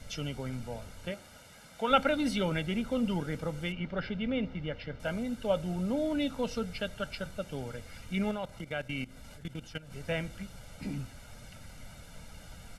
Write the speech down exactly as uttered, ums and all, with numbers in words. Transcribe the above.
azioni coinvolte, con la previsione di ricondurre i, i procedimenti di accertamento ad un unico soggetto accertatore, in un'ottica di riduzione dei tempi,